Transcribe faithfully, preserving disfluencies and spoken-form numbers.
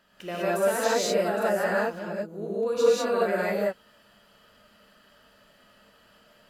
इतल्या शेअर बाजारात हांवें खूब पयशे वगडायल्यात.